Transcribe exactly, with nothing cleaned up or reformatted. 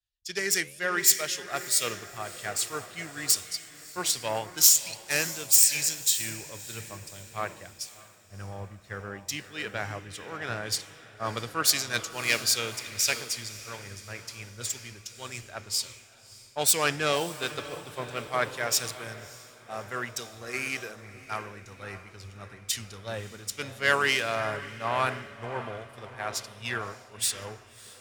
Today is a very special episode of the podcast for a few reasons. First of all, this is the end of season two of the Defunct Land podcast. I know all of you care very deeply about how these are organized, um, but the first season had twenty episodes, and the second season currently has nineteen, and this will be the twentieth episode. Also, I know that the Defunct Land podcast has been uh, very delayed, and not really delayed because there's nothing to delay, but it's been very uh, non-normal for the past year or so.